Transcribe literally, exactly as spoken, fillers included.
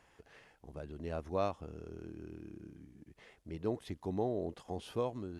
on va donner à voir. Euh, mais donc, c'est comment on transforme